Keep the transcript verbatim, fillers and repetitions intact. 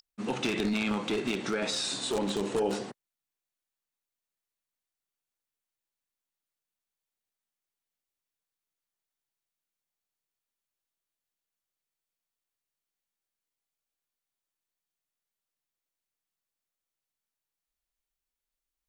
update the name, update the address, so on and so forth.